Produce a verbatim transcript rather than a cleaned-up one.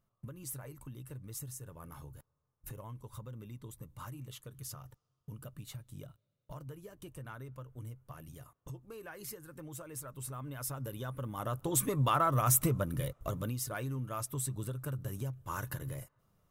बनी इसराइल को लेकर मिस्र से रवाना हो गए। फिरौन को खबर मिली तो उसने भारी लश्कर के साथ उनका पीछा किया और दरिया के किनारे पर उन्हें पा लिया। हुक्म इलाही से हजरत मूसा अलैहिस्सलाम ने असा दरिया पर मारा तो उसमें बारह रास्ते बन गए और बनी इसराइल उन रास्तों से गुजरकर दरिया पार कर गए।